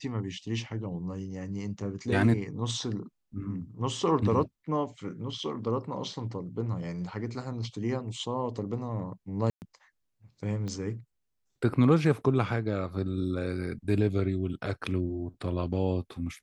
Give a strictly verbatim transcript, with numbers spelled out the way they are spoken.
ما بيشتريش حاجة اونلاين. يعني انت يعني بتلاقي نص ال... مم، مم. نص مم. اوردراتنا في نص اوردراتنا اصلا طالبينها، يعني الحاجات اللي احنا بنشتريها نصها طالبينها اونلاين. فاهم ازاي؟ تكنولوجيا في كل حاجة، في الدليفري والأكل والطلبات ومش